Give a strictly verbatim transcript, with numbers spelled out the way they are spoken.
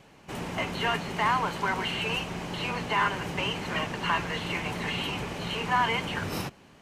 And Judge Salas, where was she? She was down in the basement at the time of the shooting, so she she's not injured.